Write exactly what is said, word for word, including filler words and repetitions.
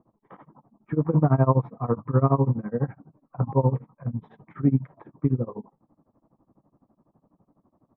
Juveniles are browner above and streaked below.